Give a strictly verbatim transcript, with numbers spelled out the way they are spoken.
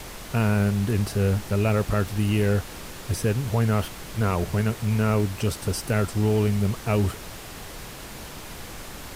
and into the latter part of the year, I said, why not now? Why not now just to start rolling them out